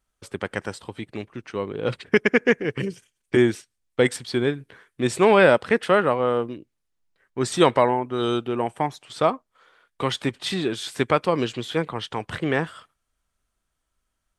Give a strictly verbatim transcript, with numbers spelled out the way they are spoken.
C'était pas catastrophique non plus, tu vois, mais euh, c'était c'est pas exceptionnel. Mais sinon, ouais, après, tu vois, genre, euh, aussi en parlant de, de l'enfance, tout ça, quand j'étais petit, je je sais pas toi, mais je me souviens quand j'étais en primaire,